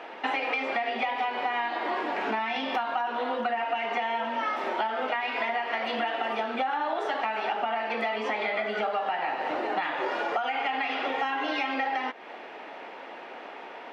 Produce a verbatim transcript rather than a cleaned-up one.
Sekdes dari Jakarta naik kapal dulu berapa jam, lalu naik darat lagi berapa jam, jauh sekali, apalagi dari saya dari Jawa Barat. Nah, oleh karena itu kami yang datang